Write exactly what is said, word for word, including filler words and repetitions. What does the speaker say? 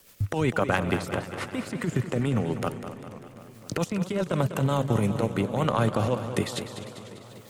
Poikabändistä. Miksi kysytte minulta? Tosin kieltämättä naapurin Topi on aika hottis.